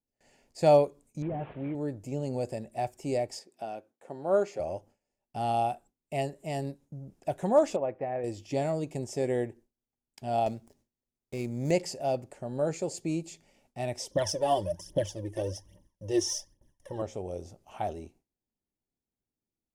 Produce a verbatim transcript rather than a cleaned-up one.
So yes, we were dealing with an F T X uh, commercial, uh, and and a commercial like that is generally considered um, a mix of commercial speech and expressive elements, especially because this commercial was highly